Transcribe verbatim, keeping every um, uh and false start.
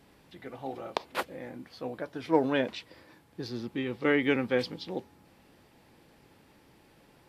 to get a hold of. And so I got this little wrench. This is to be a very good investment. It's a little